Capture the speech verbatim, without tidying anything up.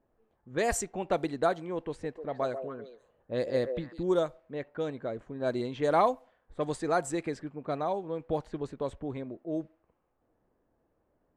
Versa e contabilidade, em outro centro trabalha com é, é, pintura, mecânica e funilaria em geral. Só você lá dizer que é inscrito no canal, não importa se você torce por Remo ou